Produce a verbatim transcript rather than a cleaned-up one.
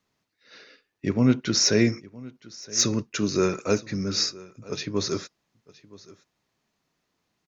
He wanted to say so to the alchemist, but he was afraid.